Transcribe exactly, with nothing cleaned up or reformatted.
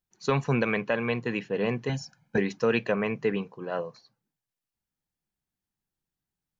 Son fundamentalmente diferentes, pero históricamente vinculados.